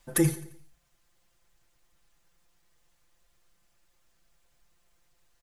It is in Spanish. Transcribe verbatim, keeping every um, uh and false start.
ti.